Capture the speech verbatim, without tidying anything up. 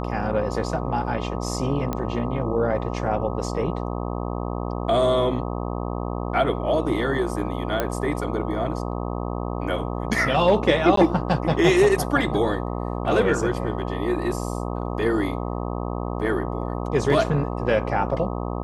Canada? Is there something I should see in Virginia were I to travel the state? Um, out of all the areas in the United States, I'm going to be honest, no. Oh, okay. Oh, it, it's pretty boring. I live oh, in Richmond, it? Virginia. It's very, very boring. Is Richmond but, the capital?